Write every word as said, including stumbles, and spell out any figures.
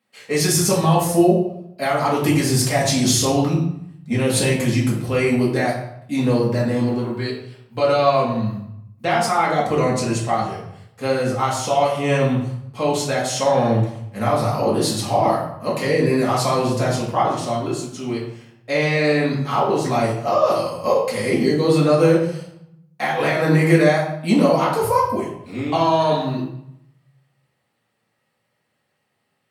It's just, it's a mouthful. I don't think it's as catchy as Soli. You know what I'm saying? Because you could play with that, you know, that name a little bit. But um, that's how I got put onto this project. Because I saw him post that song, and I was like, oh, this is hard. Okay, and then I saw it was attached to the project, so I listened to it. And I was like, oh, okay, here goes another Atlanta nigga that, you know, I could fuck with. Mm. Um,